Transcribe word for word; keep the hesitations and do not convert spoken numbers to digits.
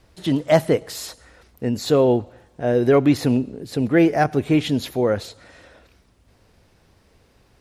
Christian ethics. And so uh, there will be some, some great applications for us.